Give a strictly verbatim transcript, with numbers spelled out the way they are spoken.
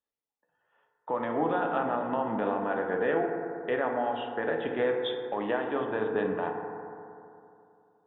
Coneguda amb el nom de la Mare de Déu, era mos per a xiquets o iaios desdentats.